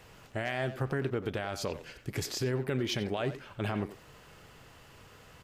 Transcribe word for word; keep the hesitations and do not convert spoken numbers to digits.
And prepare to be bedazzled, because today we're going to be shedding light on how